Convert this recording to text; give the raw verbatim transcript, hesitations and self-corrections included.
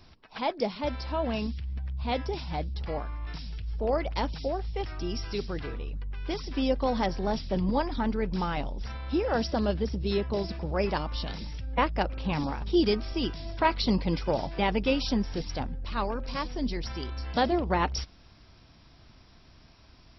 head-to-head towing, head-to-head torque. Ford F four fifty Super Duty. This vehicle has less than one hundred miles. Here are some of this vehicle's great options: backup camera, heated seats, traction control, navigation system, power passenger seat, leather-wrapped